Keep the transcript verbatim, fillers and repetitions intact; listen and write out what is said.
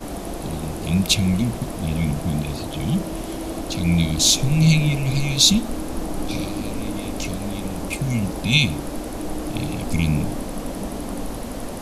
어, 영창도 나중에 보인다 했었죠. 장래가 성행위를 하여서 바르게 경의를 표할 때 에, 그런